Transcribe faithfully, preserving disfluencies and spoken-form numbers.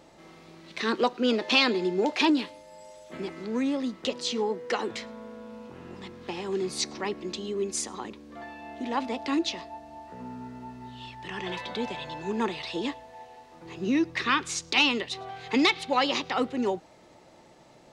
You can't lock me in the pound anymore, can you? And that really gets your goat. All that bowing and scraping to you inside. You love that, don't you? Yeah, but I don't have to do that anymore, not out here. And you can't stand it. And that's why you had to open your